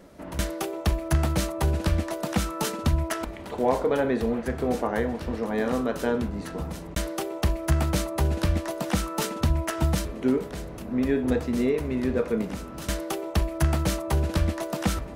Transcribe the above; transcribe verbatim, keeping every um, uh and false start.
trois comme à la maison, exactement pareil, on ne change rien, matin, midi, soir. deux milieu de matinée, milieu d'après-midi.